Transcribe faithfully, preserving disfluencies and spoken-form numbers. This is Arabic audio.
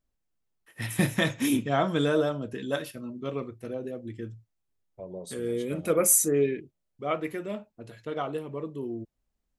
يا عم لا لا ما تقلقش، انا مجرب الطريقه دي قبل كده. خلاص ماشي إيه، انت تمام. بس إيه، بعد كده هتحتاج عليها برضو